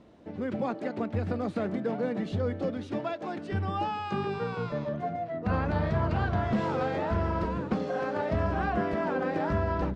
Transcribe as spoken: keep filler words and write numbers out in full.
Não importa o que aconteça, a nossa vida é um grande show e todo show vai continuar.